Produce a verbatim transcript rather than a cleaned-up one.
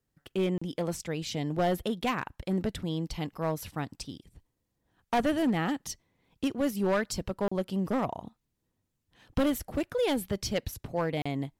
in the illustration was a gap in between Tent Girl's front teeth. Other than that, it was your typical looking girl. But as quickly as the tips poured in,